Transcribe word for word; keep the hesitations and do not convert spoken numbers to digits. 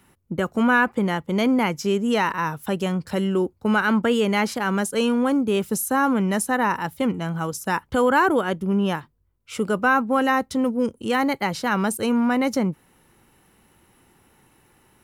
da kuma fina-finan Najeriya a fagen kallo, kuma an bayyana shi a matsayin wanda ya fi samun nasara a fim ɗin Hausa. Tauraro a duniya, Shugaba Bola Tinubu ya naɗa shi a matsayin manajan